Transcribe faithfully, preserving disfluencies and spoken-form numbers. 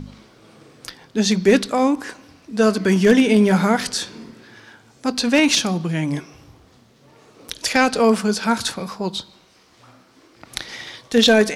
Dus ik bid ook dat het bij jullie in je hart wat teweeg zal brengen. Het gaat over het hart van God. Het is uit